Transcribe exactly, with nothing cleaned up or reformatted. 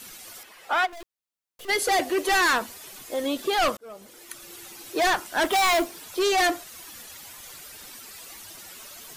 Alright, Trisha, good job. And he killed him. Yep, okay, see ya.